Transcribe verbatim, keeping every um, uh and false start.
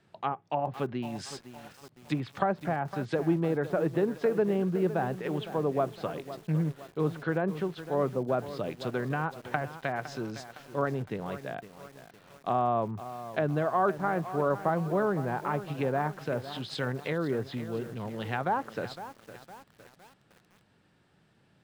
uh, off of these these press passes that we made ourselves. It didn't say the name of the event. It was for the website. Mm-hmm. It was credentials for the website, so they're not press passes or anything like that. Um, and there are times where if I'm wearing that, I can get access to certain areas you wouldn't normally have access to.